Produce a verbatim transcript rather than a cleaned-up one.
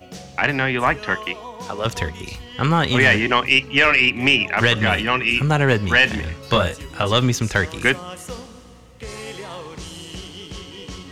I didn't know you liked turkey. I love turkey. I'm not eating. Oh yeah, you don't eat. You don't eat meat. I red forgot. Meat. You don't eat. I'm not a red meat. Red fan, meat, but I love me some turkey. Good.